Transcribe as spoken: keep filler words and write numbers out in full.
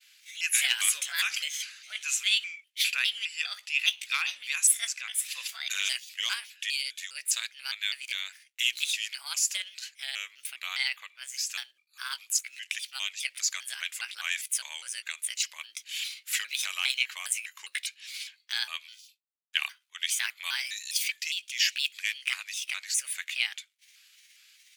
Jetzt ja, so wirklich. Und deswegen steigen wir hier auch direkt rein. Wie hast du das Ganze verfolgt? Äh, ja, die, die Uhrzeiten waren ja wieder ähnlich wie in Austin. Ähm, von daher konnte man sich dann abends gemütlich machen. Ich habe das Ganze einfach live zu Hause ganz entspannt für mich alleine quasi geguckt. Ähm, ja, und ich sag mal, ich finde die, die späten Rennen gar nicht, gar nicht so verkehrt.